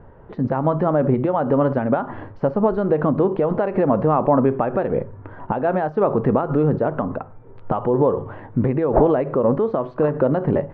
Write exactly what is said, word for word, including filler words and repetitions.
जहाँ मध्य आम भिडियो माध्यम जाना शेष पर्यटन देखूँ क्यों तारीख में आपण भी पाइपर आगामी आसवाक दुई हजार टंका। ता पूर्व वीडियो को लाइक करूँ, सब्सक्राइब करना।